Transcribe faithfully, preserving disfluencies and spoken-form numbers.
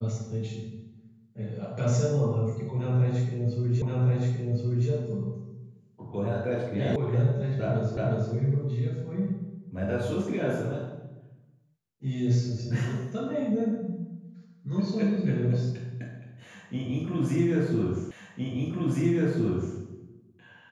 Bastante. É, a caça é não, né? Porque correr atrás de criança hoje, correr atrás de criança hoje é torto. Correndo atrás de É, criança? correndo atrás de Da, criança. da, Mas hoje meu dia foi mas das suas crianças, né? isso, assim, do- também, né? Não só dos meus. In- Inclusive as suas. In- Inclusive as suas.